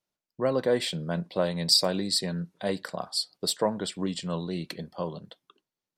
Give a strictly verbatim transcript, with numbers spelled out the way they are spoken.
Relegation meant playing in Silesian A-Class, the strongest regional league in Poland.